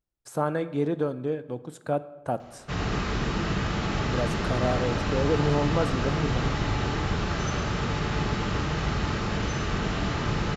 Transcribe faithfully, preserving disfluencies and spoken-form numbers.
Efsane geri döndü. dokuz kat tat. Biraz karara etki olur mu olmaz mı?